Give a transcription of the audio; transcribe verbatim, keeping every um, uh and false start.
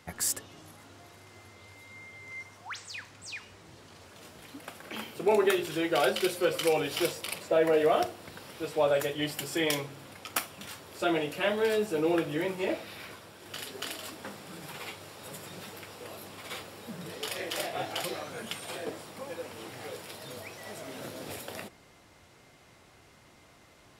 next. So what we get you to do, guys, just first of all, is just stay where you are, just while they get used to seeing so many cameras and all of you in here.